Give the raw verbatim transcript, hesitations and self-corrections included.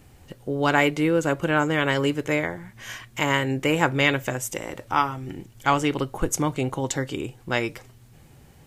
what I do is I put it on there and I leave it there, and they have manifested. Um, I was able to quit smoking cold turkey. Like,